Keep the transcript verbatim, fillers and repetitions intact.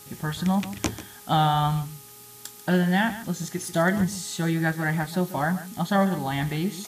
your personal. Um, other than that, let's just get started and show you guys what I have so far. I'll start with the land base.